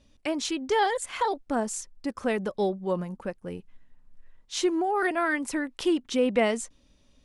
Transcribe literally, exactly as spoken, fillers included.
"And she does help us," declared the old woman quickly. "She more 'n earns her keep, Jabez.